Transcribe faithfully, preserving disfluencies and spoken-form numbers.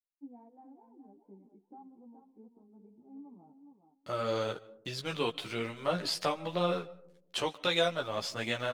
Yerler var mı senin? İstanbul'da mı oturuyorsun da benim evim var? Ee, İzmir'de oturuyorum ben. İstanbul'a çok da gelmedim aslında.